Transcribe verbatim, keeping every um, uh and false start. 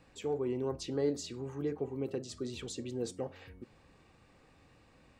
Envoyez-nous un petit mail si vous voulez qu'on vous mette à disposition ces business plans.